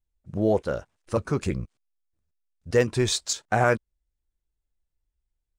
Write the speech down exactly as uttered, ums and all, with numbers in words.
water for cooking. Dentists add